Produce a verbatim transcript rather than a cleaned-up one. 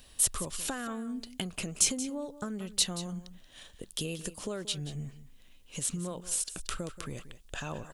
its profound and continual undertone that gave the clergyman his most appropriate power.